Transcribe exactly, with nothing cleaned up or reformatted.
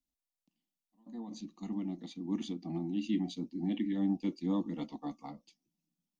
Varakevadised kõrvenägese võrsed on esimesed energiaandjad ja veretugevdajad.